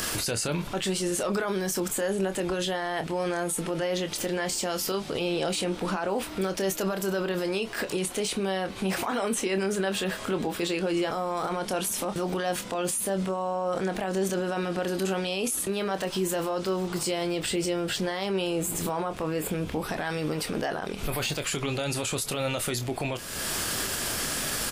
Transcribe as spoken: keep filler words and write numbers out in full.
sukcesem? Oczywiście to jest ogromny sukces, dlatego że było nas bodajże czternaście osób i osiem pucharów. No to jest to bardzo dobry wynik. Jesteśmy, nie chwaląc, jednym z lepszych klubów, jeżeli chodzi o amatorstwo w ogóle w Polsce, bo naprawdę zdobywamy bardzo dużo miejsc. Nie ma takich zawodów, gdzie nie przyjdziemy przynajmniej z dwoma, powiedzmy, pucharami bądź medalami. No właśnie tak przeglądając waszą stronę na Facebooku,